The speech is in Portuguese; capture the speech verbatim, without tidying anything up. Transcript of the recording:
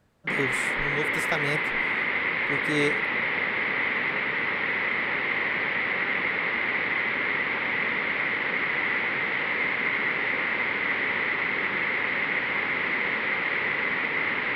Deus no Novo Testamento, porque